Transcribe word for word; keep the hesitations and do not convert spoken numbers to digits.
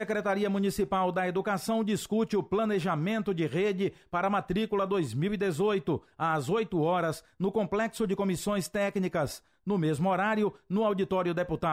Secretaria Municipal da Educação discute o planejamento de rede para a matrícula dois mil e dezoito, às oito horas, no Complexo de Comissões Técnicas. No mesmo horário, no Auditório Deputado